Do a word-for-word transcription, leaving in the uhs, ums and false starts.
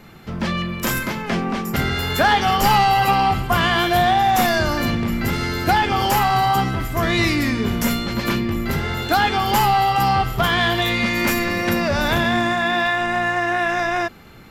Take a walk on Fannin', take a walk for free. Take a walk on Fannin'.